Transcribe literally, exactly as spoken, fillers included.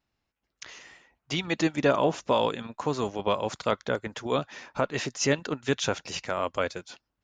Die mit dem Wiederaufbau im Kosovo beauftragte Agentur hat effizient und wirtschaftlich gearbeitet.